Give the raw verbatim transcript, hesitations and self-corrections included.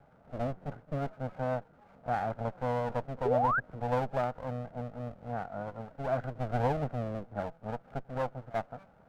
dan gestuurd tussen ja, eigenlijk uh, dat niet alleen het beloop laat en, en, en ja, uh, hoe eigenlijk de vereniging niet helpt. Maar dat stukje wel van vragen.